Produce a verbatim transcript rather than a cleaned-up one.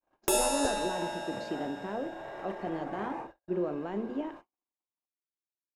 troba a l'Atlàntic occidental: el Canadà, Groenlàndia,